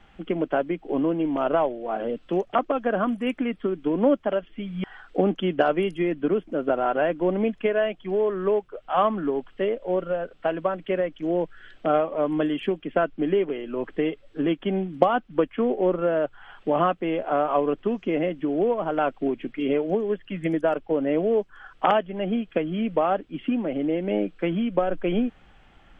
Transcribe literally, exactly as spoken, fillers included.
के मुताबिक उन्होंने मारा हुआ है। तो अब अगर हम देख ले तो दोनों तरफ से उनकी दावे जो है दुरुस्त नजर आ रहा है। गवर्नमेंट कह रहा है कि वो लोग आम लोग थे और तालिबान कह रहा है कि वो मलेशियों के साथ मिले हुए लोग थे, लेकिन बात बच्चों और वहाँ पे औरतों के हैं जो वो हलाक हो चुकी है, वो उसकी जिम्मेदार कौन है? वो आज नहीं कई बार इसी महीने में कई बार कहीं